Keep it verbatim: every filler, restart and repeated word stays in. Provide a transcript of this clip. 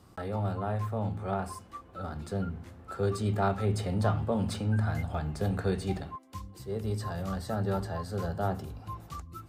采用了 iPhone Plus 软震科技搭配前掌泵轻弹缓震科技的鞋底，采用了橡胶材质的大底，